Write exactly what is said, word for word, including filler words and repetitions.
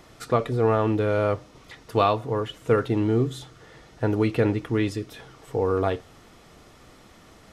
This clock is around uh, twelve or thirteen moves, and we can decrease it for like